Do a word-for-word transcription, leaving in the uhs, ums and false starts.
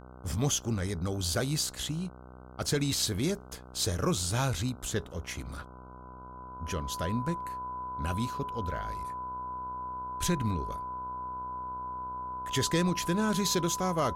v mozku najednou zajiskří a celý svět se rozzáří před očima. John Steinbeck, Na východ od ráje. Předmluva. K českému čtenáři se dostává